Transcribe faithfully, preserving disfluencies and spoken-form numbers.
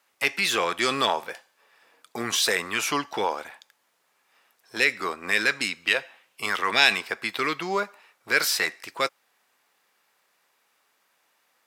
Episodio nove. Un segno sul cuore. Leggo nella Bibbia, in Romani capitolo due, versetti quattro.